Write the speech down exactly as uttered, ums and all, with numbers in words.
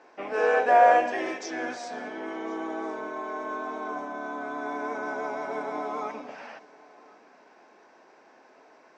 The dandy too soon.